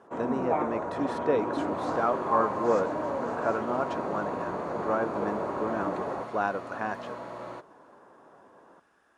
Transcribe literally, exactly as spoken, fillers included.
Then he had to make two stakes from stout hard wood, cut a notch at one end, and drive them into the ground with the flat of the hatchet.